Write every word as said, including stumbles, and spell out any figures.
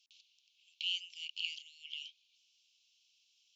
Бинго и Роли.